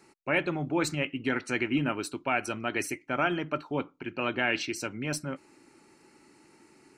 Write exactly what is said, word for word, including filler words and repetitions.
Поэтому Босния и Герцеговина выступает за многосекторальный подход, предполагающий совместную